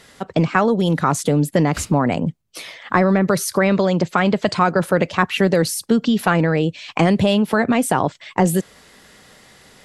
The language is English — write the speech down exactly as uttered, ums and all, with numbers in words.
up in Halloween costumes the next morning. I remember scrambling to find a photographer to capture their spooky finery and paying for it myself as the